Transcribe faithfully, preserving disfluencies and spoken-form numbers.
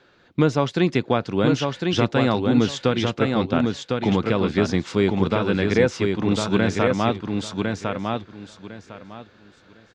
Mas aos trinta e quatro anos já tem algumas histórias para contar, como aquela vez em que foi acordada na Grécia por um segurança armado, por um segurança armado,